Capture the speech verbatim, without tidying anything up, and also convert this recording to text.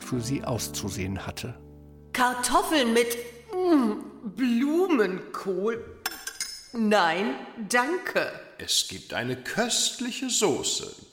für sie auszusehen hatte. Kartoffeln mit mm, Blumenkohl? Nein, danke. Es gibt eine köstliche Soße,